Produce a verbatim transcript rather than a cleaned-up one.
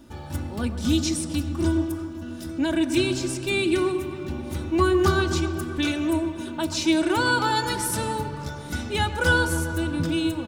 Логический круг, нордический юг, мой мальчик в плену очарованных сук. Я просто любила